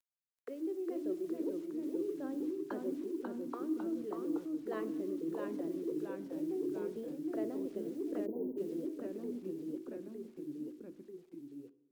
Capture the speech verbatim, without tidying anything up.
రెండు వేల తొమ్మిదిలో సాయి అగస్తి ఆందోళనలను ప్లాంట్లను ప్లాంట్లను ప్లాంట్లను ప్రణాళికలను ప్రణాళికలను ప్రణాళికలను ప్రణాళికలను ప్రకటించింది.